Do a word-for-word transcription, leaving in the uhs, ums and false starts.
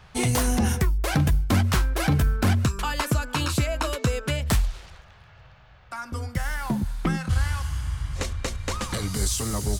Olha só quem chegou, bebê. Dando un gueo, perreo. El beso en la boca.